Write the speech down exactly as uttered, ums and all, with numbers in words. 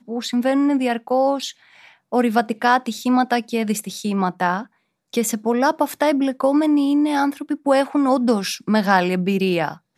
που συμβαίνουν διαρκώς ορειβατικά ατυχήματα και δυστυχήματα και σε πολλά από αυτά εμπλεκόμενοι είναι άνθρωποι που έχουν όντως μεγάλη εμπειρία